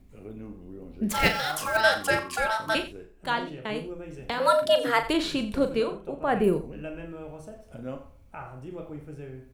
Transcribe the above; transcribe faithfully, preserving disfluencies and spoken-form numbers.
কালিকায় এমনকি ভাতের সিদ্ধতেও উপাদেয়।